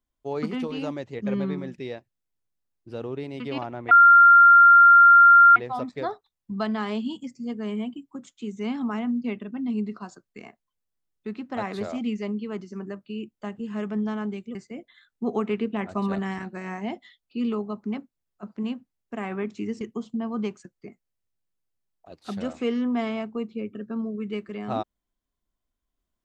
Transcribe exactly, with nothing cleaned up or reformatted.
वो ही चॉइस हमें थिएटर में भी हम्म। मिलती है। जरूरी नहीं कि वहां ना मिले प्लेटफॉर्म्स सबके। ना बनाए ही इसलिए गए हैं कि कुछ चीजें हमारे हम थिएटर में नहीं दिखा सकते हैं, क्योंकि अच्छा। प्राइवेसी रीजन की वजह से, मतलब कि ताकि हर बंदा ना देख ले, जैसे वो ओटीटी प्लेटफॉर्म अच्छा। बनाया गया है कि लोग अपने अपनी प्राइवेट चीजें सिर्फ उसमें वो देख सकते हैं। अब जो अच्छा। फिल्म है या कोई थिएटर पे मूवी देख रहे हैं हम, हाँ।